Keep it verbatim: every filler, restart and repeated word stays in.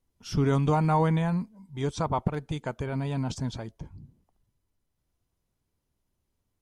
Zure ondoan nagoenean, bihotza paparretik atera nahian hasten zait.